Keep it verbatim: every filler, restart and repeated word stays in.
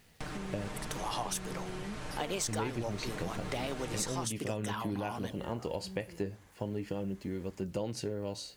En levensmuziek kan gaan. En onder die vrouw natuur lagen nog een aantal aspecten van die vrouw natuur. Wat de danser was,